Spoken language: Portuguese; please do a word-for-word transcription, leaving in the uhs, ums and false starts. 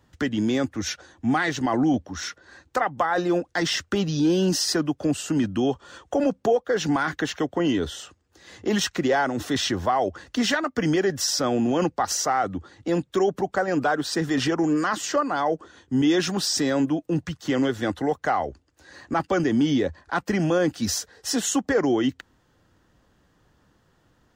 experimentos mais malucos trabalham a experiência do consumidor como poucas marcas que eu conheço. Eles criaram um festival que já na primeira edição, no ano passado, entrou para o calendário cervejeiro nacional, mesmo sendo um pequeno evento local. Na pandemia, a Trimanques se superou e